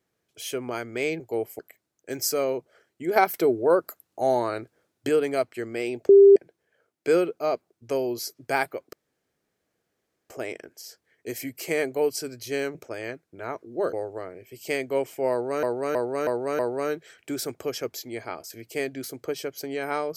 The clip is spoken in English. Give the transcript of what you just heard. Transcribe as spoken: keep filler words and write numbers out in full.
should my main go for? And so you have to work on building up your main plan. Build up those backup plans. If you can't go to the gym, plan, not work or run. If you can't go for a run or run or run or run or run, do some push-ups in your house. If you can't do some push-ups in your house,